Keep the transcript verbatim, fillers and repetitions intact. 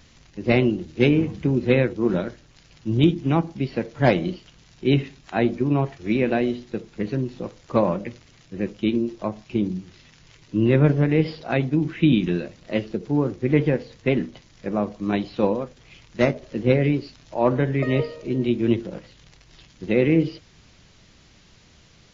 then they to their ruler need not be surprised if I do not realize the presence of God, the King of Kings. Nevertheless, I do feel, as the poor villagers felt about my sore, that there is orderliness in the universe. There is